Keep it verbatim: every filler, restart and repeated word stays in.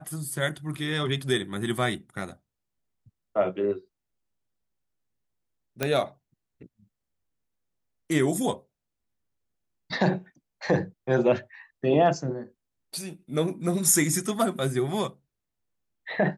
tudo certo porque é o jeito dele, mas ele vai, cara. Tá, beleza. Daí, ó, eu vou. Exato. Tem essa, né? Sim, não, não sei se tu vai, mas eu vou.